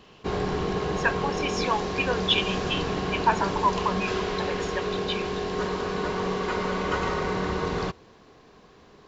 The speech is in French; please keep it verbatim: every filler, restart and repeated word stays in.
Sa position phylogénétique n'est pas encore connue avec certitude.